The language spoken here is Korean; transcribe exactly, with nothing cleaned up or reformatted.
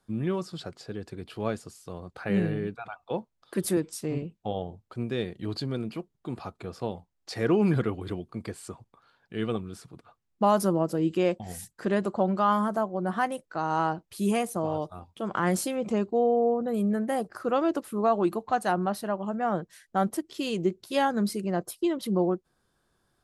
음료수 자체를 되게 좋아했었어. 음, 달달한 거? 그치, 음, 그치. 어, 근데 요즘에는 조금 바뀌어서 제로 음료를 오히려 못 끊겠어. 일반 음료수보다. 맞아, 맞아. 이게 어, 그래도 건강하다고는 하니까 비해서 맞아. 좀 안심이 되고는 있는데, 그럼에도 불구하고 이것까지 안 마시라고 하면 난 특히 느끼한 음식이나 튀긴 음식 먹을